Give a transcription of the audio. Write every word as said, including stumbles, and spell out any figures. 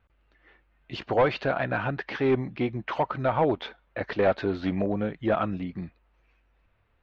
Ich bräuchte eine Handcreme gegen trockene Haut, erklärte Simone ihr Anliegen.